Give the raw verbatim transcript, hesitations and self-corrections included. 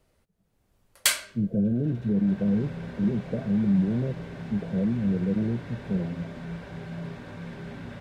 Die Samen werden reif in etwa einem Monat und haben eine längliche Form.